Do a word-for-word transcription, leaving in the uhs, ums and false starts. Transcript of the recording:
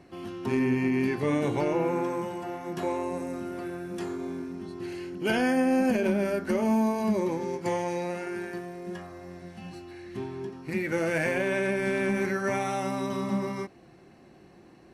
Leave-a-home, boys, let go, boys, heave a head